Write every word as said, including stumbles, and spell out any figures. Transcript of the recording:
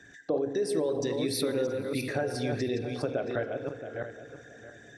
But with this role, did you sort of, because you didn't put that pressure,